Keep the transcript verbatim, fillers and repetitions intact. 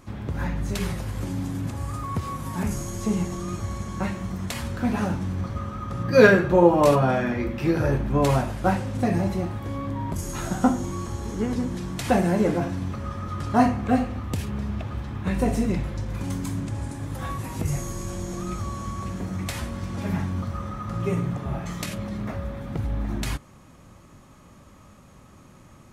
来这边，来这边，来，快打了 ，Good boy，Good boy， 来再拿一点，再拿一点吧，来来，来再吃一点，再吃一点，看看 ，Good boy。